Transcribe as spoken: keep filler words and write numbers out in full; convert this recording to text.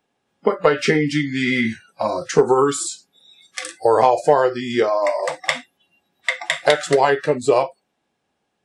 But by changing the uh, traverse, or how far the uh, X Y comes up,